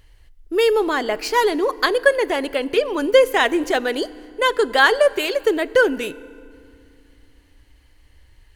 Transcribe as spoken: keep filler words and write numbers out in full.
మేము మా లక్ష్యాలను అనుకున్న దానికంటే ముందే సాధించామని నాకు గాల్లో తేలుతున్నట్టు ఉంది.